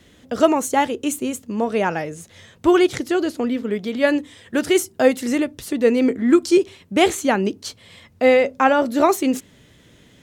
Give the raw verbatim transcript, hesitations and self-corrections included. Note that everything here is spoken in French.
romancière et essayiste montréalaise. Pour l'écriture de son livre Le Guélion, l'autrice a utilisé le pseudonyme Louki Bersianic. Euh, alors, durant ses